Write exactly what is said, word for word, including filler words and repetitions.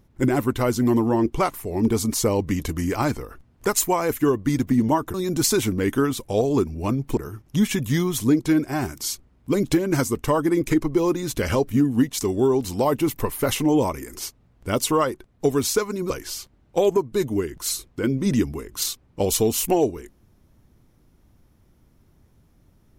And advertising on the wrong platform doesn't sell B two B either. That's why if you're a B two B marketer and decision makers all in one place, you should use LinkedIn Ads. LinkedIn has the targeting capabilities to help you reach the world's largest professional audience. That's right, over seventy million. All the big wigs, then medium wigs, also small wigs.